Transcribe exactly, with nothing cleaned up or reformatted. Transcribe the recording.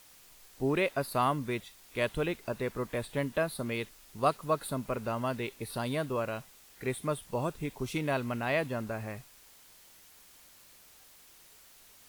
ਪੂਰੇ ਅਸਾਮ ਵਿੱਚ ਕੈਥੋਲਿਕ ਅਤੇ ਪ੍ਰੋਟੈਸਟੈਂਟਾਂ ਸਮੇਤ ਵੱਖ ਵੱਖ ਸੰਪਰਦਾਵਾਂ ਦੇ ਈਸਾਈਆਂ ਦੁਆਰਾ ਕ੍ਰਿਸਮਸ ਬਹੁਤ ਹੀ ਖੁਸ਼ੀ ਨਾਲ ਮਨਾਇਆ ਜਾਂਦਾ ਹੈ।